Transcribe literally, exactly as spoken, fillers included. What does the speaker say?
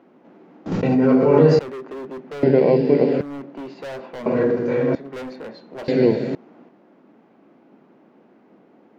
In the older sedentary people, the output of T cells from the thymus glands was low.